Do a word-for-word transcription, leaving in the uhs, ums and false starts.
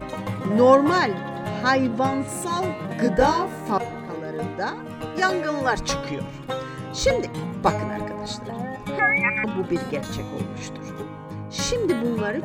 normal hayvansal gıda fabrikalarında yangınlar çıkıyor. Şimdi bakın arkadaşlar, bu bir gerçek olmuştur. Şimdi bunları